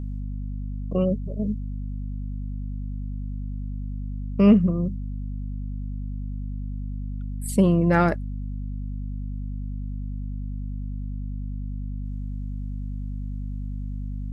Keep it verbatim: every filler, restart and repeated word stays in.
Uhum. Uhum. Sim, na